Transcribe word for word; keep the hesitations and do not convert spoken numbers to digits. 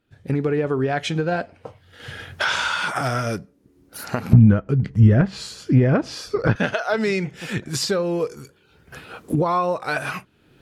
Anybody have a reaction to that? Uh, no. Yes. Yes. I mean, so while I,